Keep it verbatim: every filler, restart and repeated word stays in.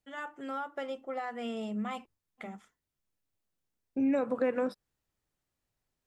La nueva película de Minecraft. No, porque no.